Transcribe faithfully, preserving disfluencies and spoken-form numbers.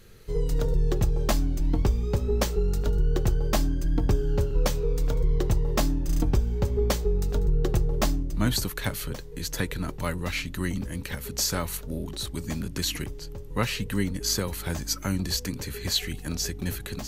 Most of Catford is taken up by Rushy Green and Catford South wards within the district. Rushy Green itself has its own distinctive history and significance